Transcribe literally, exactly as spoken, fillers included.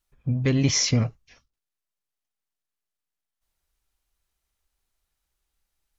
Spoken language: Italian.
Bellissimo.